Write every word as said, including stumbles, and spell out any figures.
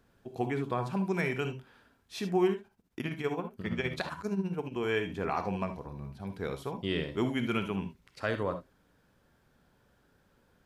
거기서도 한 삼분의 일은 십오 일, 일 개월 굉장히 작은 정도의 이제 락업만 걸어놓은 상태여서 예. 외국인들은 좀 자유로웠.